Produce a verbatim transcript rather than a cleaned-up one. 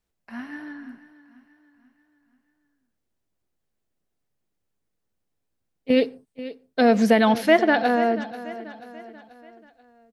Ah. Et euh, vous allez en faire là, euh, du-